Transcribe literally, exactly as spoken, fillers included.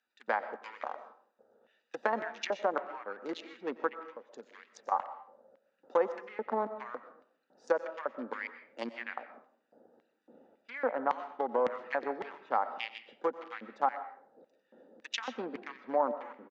to back the truck up. The fender just underwater is usually pretty close to the right spot. Place the vehicle in park, set the parking brake, and get out. Here, a knowledgeable boater has a wheel jockey to put behind the tire. The jockeying becomes more important